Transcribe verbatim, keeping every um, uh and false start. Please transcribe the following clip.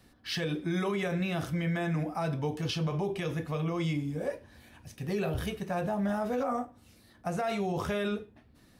של לא יניח ממנו עד בוקר, שבבוקר זה כבר לא יהיה. אז כדי להרחיק את האדם מהעבירה, אזי הוא אוכל